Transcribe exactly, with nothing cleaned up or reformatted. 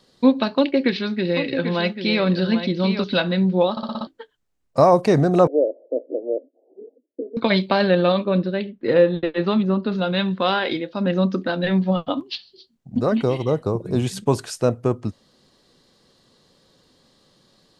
Ou par contre, quelque chose que j'ai remarqué, on dirait qu'ils ont tous la même voix. Ah, ok, même la voix. Quand ils parlent la langue, on dirait que euh, les hommes, ils ont tous la même voix et les femmes, elles ont toutes la même voix. D'accord, d'accord. Et je suppose que c'est un peuple